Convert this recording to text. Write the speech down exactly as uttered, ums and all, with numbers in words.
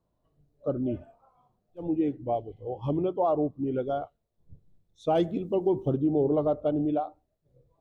करनी है। जब मुझे एक बात बताओ, हमने तो आरोप नहीं लगाया, साइकिल पर कोई फर्जी मोहर लगाता नहीं मिला,